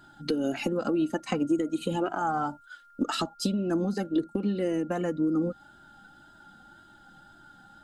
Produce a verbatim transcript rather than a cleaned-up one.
د حلوة أوي، فاتحة جديدة دي فيها بقى حاطين نموذج لكل بلد ونمو